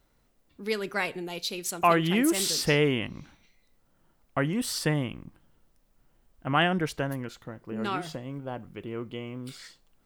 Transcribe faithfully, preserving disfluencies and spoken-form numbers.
really great and they achieve something are transcendent. You saying, are you saying, am I understanding this correctly? Are no. you saying that video games